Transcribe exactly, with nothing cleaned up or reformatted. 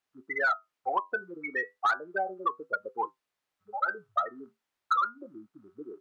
കിട്ടിയ ഹോട്ടൽ മുറിയിലെ അലങ്കാരങ്ങളൊക്കെ കണ്ടപ്പോൾ ഞാനും ഭാര്യയും കണ്ണു നീക്കി നിന്നുപോയി.